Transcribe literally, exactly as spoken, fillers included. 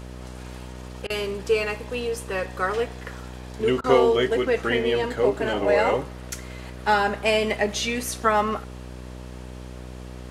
And Dan, I think we used the garlic Nuco liquid, liquid premium, premium coconut, coconut oil, oil. Um, and a juice from